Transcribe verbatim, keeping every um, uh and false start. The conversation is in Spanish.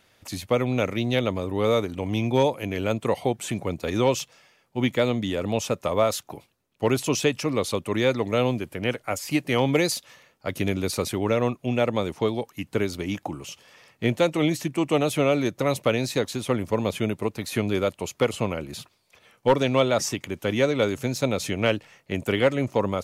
participaron en una riña en la madrugada del domingo en el antro Hope cincuenta y dos, ubicado en Villahermosa, Tabasco. Por estos hechos, las autoridades lograron detener a siete hombres, a quienes les aseguraron un arma de fuego y tres vehículos. En tanto, el Instituto Nacional de Transparencia, Acceso a la Información y Protección de Datos Personales ordenó a la Secretaría de la Defensa Nacional entregar la información